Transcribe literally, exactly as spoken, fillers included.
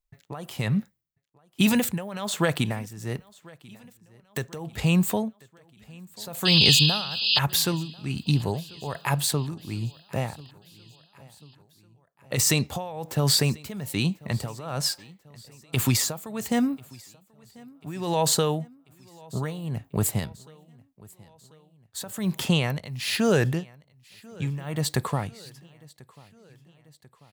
like him, even if no one else recognizes it, that though painful, suffering is not absolutely evil or absolutely bad. As Saint Paul tells Saint Timothy and tells us, if we suffer with him, we will also reign with him. Suffering can and should unite us to Christ.